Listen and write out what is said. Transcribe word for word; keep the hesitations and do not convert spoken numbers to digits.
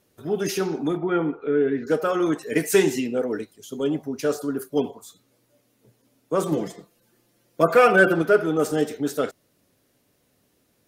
В будущем мы будем изготавливать рецензии на ролики, чтобы они поучаствовали в конкурсах. Возможно. Пока на этом этапе у нас на этих местах